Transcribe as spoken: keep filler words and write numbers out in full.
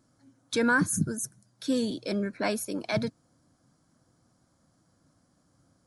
Jammas was key in replacing editor